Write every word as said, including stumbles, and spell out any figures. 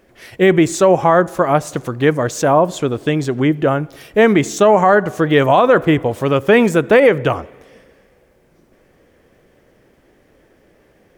It would be so hard for us to forgive ourselves for the things that we've done. It would be so hard to forgive other people for the things that they have done.